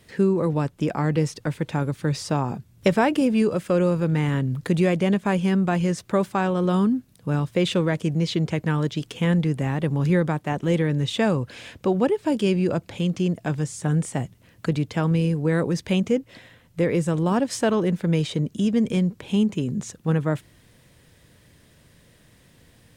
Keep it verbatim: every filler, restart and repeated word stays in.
who or what the artist or photographer saw. If I gave you a photo of a man, could you identify him by his profile alone? Well, facial recognition technology can do that, and we'll hear about that later in the show. But what if I gave you a painting of a sunset? Could you tell me where it was painted? There is a lot of subtle information even in paintings. One of our